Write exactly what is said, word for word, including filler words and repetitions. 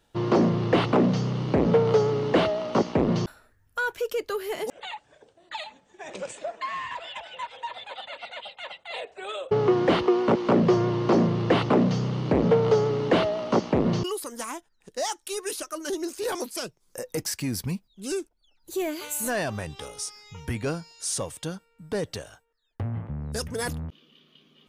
आप ही के तो है। समझा है, एक की भी शक्ल नहीं मिलती है मुझसे। एक्सक्यूज मी जी। यस। नया मेंटोस, बिगर, सॉफ्टर, बेटर। एक मिनट,